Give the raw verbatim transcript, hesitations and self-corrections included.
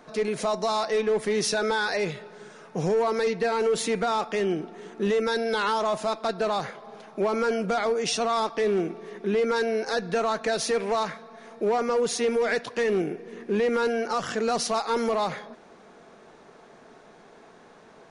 الفضائل في سمائه هو ميدان سباق لمن عرف قدره، ومنبع إشراق لمن أدرك سره، وموسم عتق لمن أخلص أمره.